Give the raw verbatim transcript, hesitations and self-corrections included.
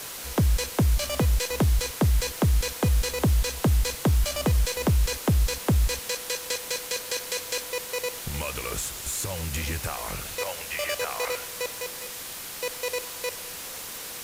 Módulos Som Digital. Som Digital.